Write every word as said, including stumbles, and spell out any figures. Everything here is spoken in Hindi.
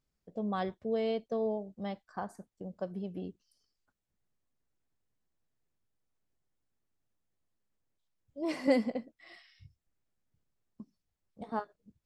तो मालपुए तो मैं खा सकती हूँ कभी भी। हाँ